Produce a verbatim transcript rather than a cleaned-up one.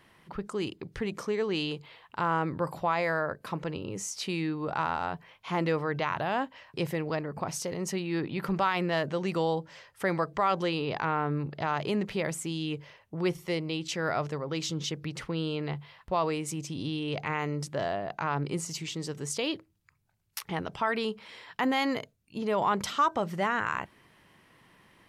quickly, pretty clearly um, require companies to uh, hand over data if and when requested. And so you you combine the, the legal framework broadly um, uh, in the P R C with the nature of the relationship between Huawei, Z T E, and the um, institutions of the state and the party. And then, you know, on top of that,